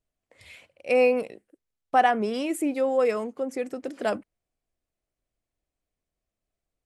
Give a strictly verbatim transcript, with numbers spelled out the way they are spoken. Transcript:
En para mí, si yo voy a un concierto de trap